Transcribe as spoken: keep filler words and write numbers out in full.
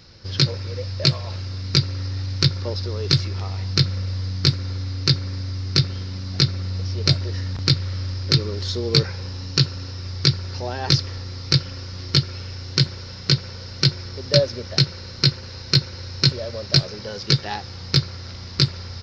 Just won't get it at all. Pulse delay is too high. Let's see about this. There's a little silver clasp. It does get that. The I one thousand does get that.